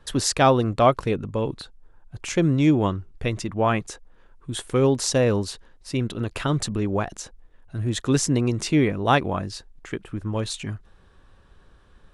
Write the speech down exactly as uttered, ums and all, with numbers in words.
was scowling darkly at the boat, a trim new one, painted white, whose furled sails seemed unaccountably wet, and whose glistening interior likewise dripped with moisture.